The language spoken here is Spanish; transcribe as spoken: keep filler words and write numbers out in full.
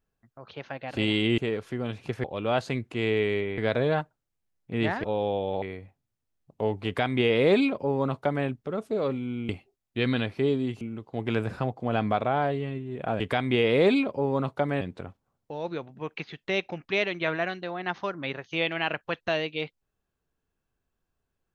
O jefa de carrera. Sí, que fui con el jefe. O lo hacen que de carrera. Y dije, ¿Ya? o, que- o que cambie él, o nos cambie el profe, o el... Yo me enojé y dije, como que les dejamos como la embarrada y, y- a ver, que cambie él o nos cambie dentro. Obvio, porque si ustedes cumplieron y hablaron de buena forma y reciben una respuesta de que